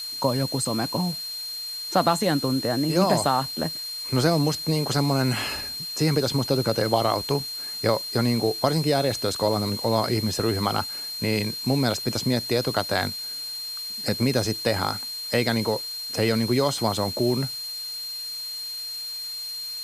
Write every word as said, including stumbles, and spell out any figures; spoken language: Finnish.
kun on joku somekohu? Sä oot asiantuntija, niin Joo. mitä sä ajattelet? No se on musta niinku semmoinen, siihen pitäisi musta etukäteen varautua. Jo, jo niinku, varsinkin järjestöissä, kun ollaan, ollaan ihmisryhmänä, niin mun mielestä pitäisi miettiä etukäteen, että mitä sitten tehdään. Eikä niinku, se ei ole niinku jos, vaan se on kun.